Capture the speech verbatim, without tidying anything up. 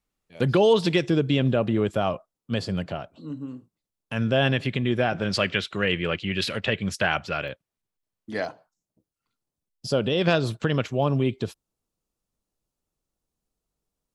Yes. The goal is to get through the B M W without missing the cut. Mm-hmm. And then if you can do that, then it's like just gravy. Like you just are taking stabs at it. Yeah. So Dave has pretty much one week to